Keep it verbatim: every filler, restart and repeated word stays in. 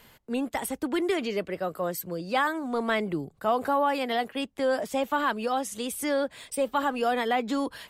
minta satu benda je daripada kawan-kawan semua, yang memandu. Kawan-kawan yang dalam kereta, saya faham you all selesa, saya faham you all nak laju,